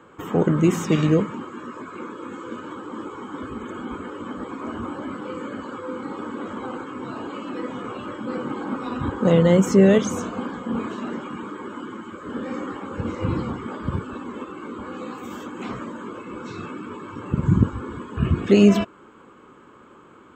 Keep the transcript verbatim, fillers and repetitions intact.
for this video. Very nice viewers. Please